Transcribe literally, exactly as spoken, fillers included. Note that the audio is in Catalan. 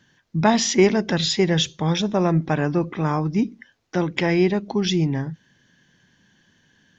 Va ser la tercera esposa de l'emperador Claudi del que era cosina.